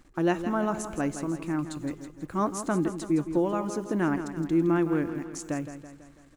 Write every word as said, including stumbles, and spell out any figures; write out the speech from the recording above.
I left my last place on account of it. I can't stand it to be up all hours of the night and do my work next day.